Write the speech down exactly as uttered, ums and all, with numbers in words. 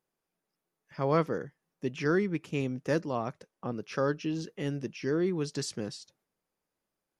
However, the jury became deadlocked on the charges and the jury was dismissed.